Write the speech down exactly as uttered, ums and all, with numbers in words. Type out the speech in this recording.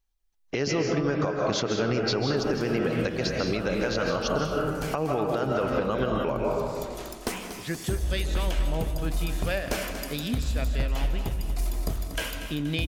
És el primer cop que s'organitza un esdeveniment d'aquesta mida a casa nostra al voltant del fenomen blog. Je te présente mon petit frère, et il s'appelle Henri. Il n'est